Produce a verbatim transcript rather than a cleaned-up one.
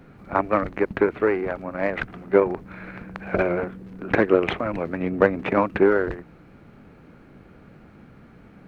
I'm going to get two or three. I'm going to ask them to go uh, take a little swim with me. You can bring them if you want to, or